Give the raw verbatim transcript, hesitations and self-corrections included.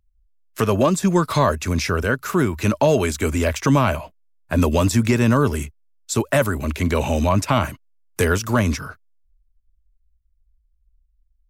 For the ones who work hard to ensure their crew can always go the extra mile, and the ones who get in early so everyone can go home on time, there's Grainger,